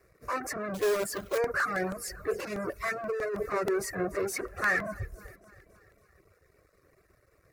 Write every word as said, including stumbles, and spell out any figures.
Automobiles of all kinds became embryo bodies of a basic plan.